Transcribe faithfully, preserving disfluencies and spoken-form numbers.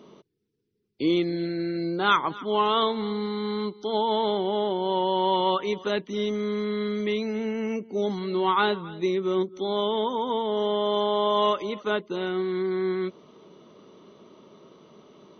إن نعف عن طائفة منكم نعذب طائفة